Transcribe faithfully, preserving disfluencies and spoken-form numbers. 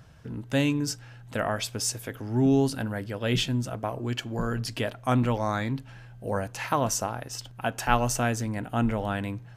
things. There are specific rules and regulations about which words get underlined or italicized. Italicizing and underlining